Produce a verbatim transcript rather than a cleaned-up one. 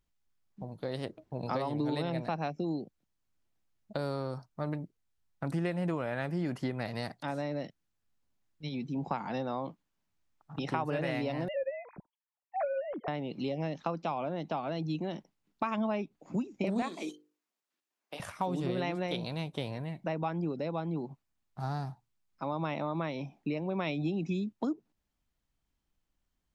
ผมเคยเห็นผมเอาลองดูเคยเห็นเขาเล่นกันอ่ะแล้วกันค่าท้าสู้เออมันเป็นมันพี่เล่นให้ดูหน่อยนะพี่อยู่ทีมไหนเนี่ยอ่าได้ได้นี่อยู่ทีมขวาเนี่ยน้องมีเข้าไปทีมเสื้แล้วเนี่ยเลี้ยงอแดงฮะแล้วเนี่ยได้เนี่ยเลี้ยงให้เข้าจ่อแล้วเนี่ยจ่อแล้วเนี่ยยิงแล้วเนี่ยป้างเข้าไปหุยเซฟอุ้ยได้ไปเข้าอุ้ยเฉยไม่เป็นไรไม่เป็นไรเก่งนะเนี่ยเก่งนะเนี่ยได้บอลอยู่ได้บอลอยู่อ่าเอามาใหม่เอามาใหม่เลี้ยงไปใหม่ยิงอีกทีปุ๊บ